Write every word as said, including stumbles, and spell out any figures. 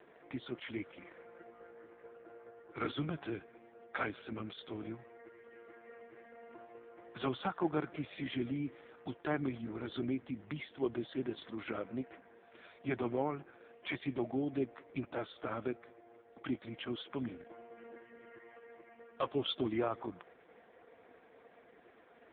tisočletji. Razumete, kaj sem vam storil? Za vsakogar, ki si želi v temelju razumeti bistvo besede služabnik, je dovolj, če si dogodek in ta stavek prikliče v spomin. Apostol Jakob